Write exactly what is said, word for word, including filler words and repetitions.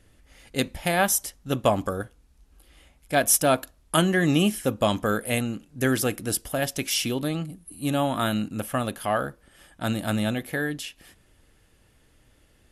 It passed the bumper, got stuck underneath the bumper, and there's like this plastic shielding, you know, on the front of the car, on the on the undercarriage.